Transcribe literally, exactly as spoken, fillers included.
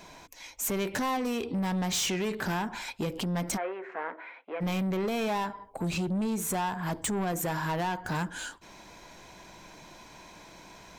Serikali na mashirika ya kimataifa yanaendelea kuhimiza hatua za haraka